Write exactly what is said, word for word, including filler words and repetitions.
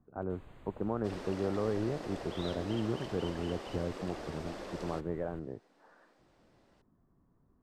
a los Pokémon, pues yo lo veía y pues uno era niño, pero uno ya quedaba como cosas un poquito más de grandes.